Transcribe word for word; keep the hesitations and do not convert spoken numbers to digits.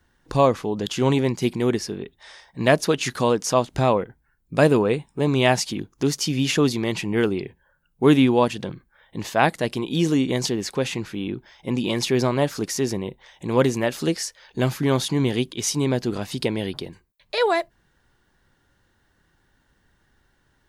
powerful that you don't even take notice of it. And that's what you call it soft power. By the way, let me ask you, those T V shows you mentioned earlier, where do you watch them? In fact, I can easily answer this question for you, and the answer is on Netflix, isn't it? And what is Netflix? L'influence numérique et cinématographique américaine. Et ouais!